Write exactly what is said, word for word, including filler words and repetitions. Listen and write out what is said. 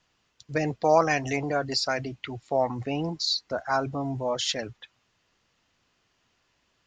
When Paul and Linda decided to form Wings, the album was shelved.